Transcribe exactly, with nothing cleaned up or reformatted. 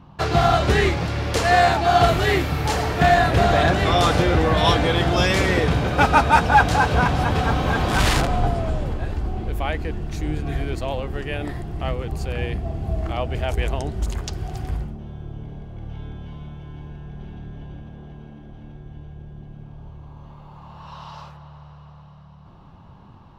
Family! Family! Family! Oh, dude, we're all getting laid. If I could choose to do this all over again, I would say I'll be happy at home.